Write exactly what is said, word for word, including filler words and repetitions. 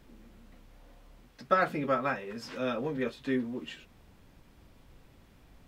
The bad thing about that is uh, I won't be able to do which